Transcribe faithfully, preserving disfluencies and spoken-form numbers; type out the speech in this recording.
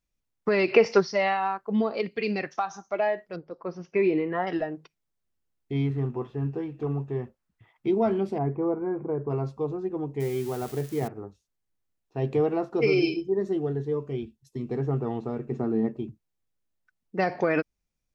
Puede que esto sea como el primer paso para de pronto cosas que vienen adelante. Sí, cien por ciento y como que igual, no sé, hay que verle el reto a las cosas y como que igual apreciarlas. O sea, hay que ver las cosas Sí, difíciles e igual decir, ok, está interesante, vamos a ver qué sale de aquí. de acuerdo.